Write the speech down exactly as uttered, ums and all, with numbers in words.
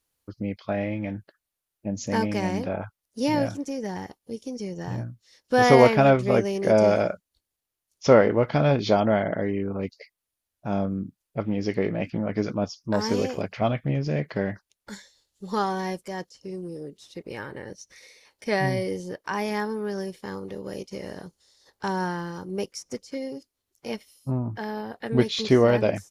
with me playing and and singing and Okay. uh Yeah, we yeah, can do that. We can do that. yeah. But So what I kind would of like really need to. uh sorry, what kind of genre are you like um of music are you making? Like is it much mostly like I, electronic music or well, I've got two moods to be honest, Hmm, because I haven't really found a way to uh mix the two, if hmm. uh I'm Which making two are they? sense.